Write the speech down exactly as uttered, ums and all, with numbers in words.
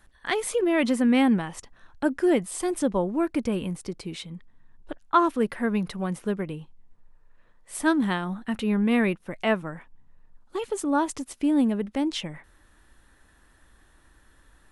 I see marriage as a man-must, a good, sensible, workaday institution, but awfully curving to one's liberty. Somehow, after you're married forever, life has lost its feeling of adventure.